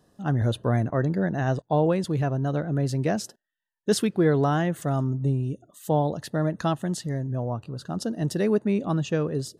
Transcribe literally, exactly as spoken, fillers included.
I'm your host, Brian Ardinger, and as always, we have another amazing guest. This week, we are live from the Fall Experiment Conference here in Milwaukee, Wisconsin, and today with me on the show is